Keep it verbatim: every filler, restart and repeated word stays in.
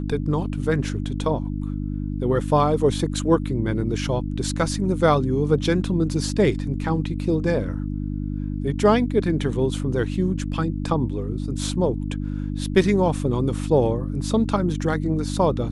did not venture to talk. There were five or six working men in the shop discussing the value of a gentleman's estate in County Kildare. They drank at intervals from their huge pint tumblers and smoked, spitting often on the floor and sometimes dragging the sawdust